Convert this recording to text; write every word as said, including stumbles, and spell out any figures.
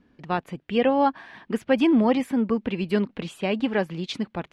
двадцать первого господин Моррисон был приведен к присяге в различных портфелях